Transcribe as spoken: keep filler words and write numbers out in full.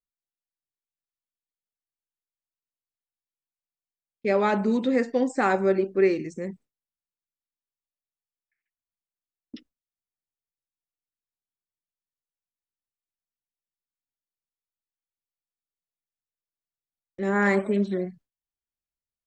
Que é o adulto responsável ali por eles, né? Ah, entendi.